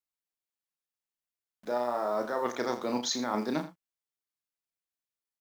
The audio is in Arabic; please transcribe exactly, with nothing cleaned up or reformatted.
ده جبل كده في جنوب سيناء عندنا.